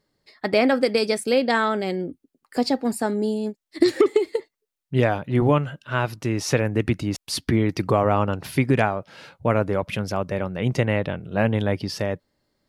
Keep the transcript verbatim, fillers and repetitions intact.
At the end of the day, just lay down and catch up on some memes. Yeah, you won't have the serendipity spirit to go around and figure out what are the options out there on the internet and learning, like you said.